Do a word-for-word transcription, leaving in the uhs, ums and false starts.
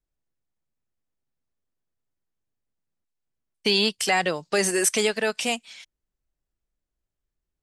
Sí, claro, pues es que yo creo que